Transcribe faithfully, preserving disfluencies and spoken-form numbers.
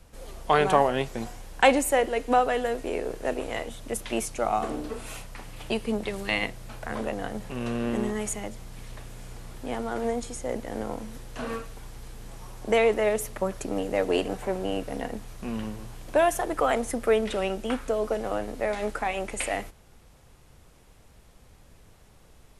I didn't talk about anything. I just said, like, Bob, I love you. Let me uh, just be strong. You can do it. I'm gonna. Mm. And then I said, yeah, Mom. And then she said, I know. They're, they're supporting me. They're waiting for me. Ganon. Mm. Pero sabi ko, I'm super enjoying dito. Ganon. Pero I'm crying kasi